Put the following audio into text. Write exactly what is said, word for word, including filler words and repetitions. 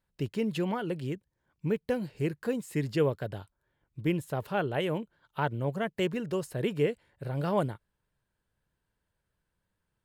ᱛᱤᱠᱤᱱ ᱡᱚᱢᱟᱜ ᱞᱟᱹᱜᱤᱫ ᱢᱤᱫᱴᱟᱝ ᱦᱤᱨᱠᱟᱹᱧ ᱥᱤᱨᱡᱟᱹᱣ ᱟᱠᱟᱫᱟ, ᱵᱤᱱᱼᱥᱟᱯᱷᱟ ᱞᱟᱭᱚᱝ ᱟᱨ ᱱᱚᱝᱨᱟ ᱴᱮᱵᱤᱞ ᱫᱚ ᱥᱟᱹᱨᱤᱜᱮ ᱨᱟᱸᱜᱟᱣᱟᱱᱟᱜ ᱾